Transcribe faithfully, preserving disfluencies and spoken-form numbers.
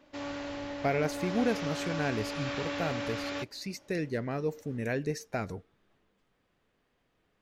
Para las figuras nacionales importantes existe el llamado funeral de estado.